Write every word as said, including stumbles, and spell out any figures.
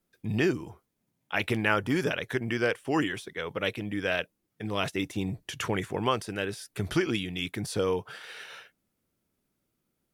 new. I can now do that. I couldn't do that four years ago, but I can do that in the last eighteen to twenty-four months. And that is completely unique. And so